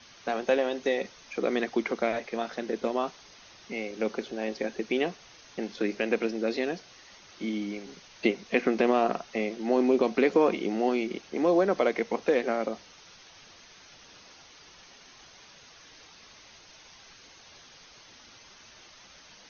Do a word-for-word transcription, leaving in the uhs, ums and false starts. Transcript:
lamentablemente yo también escucho cada vez que más gente toma eh, lo que es una benzodiazepina en sus diferentes presentaciones. Y sí, es un tema eh, muy, muy complejo y muy, y muy bueno para que postees, la verdad.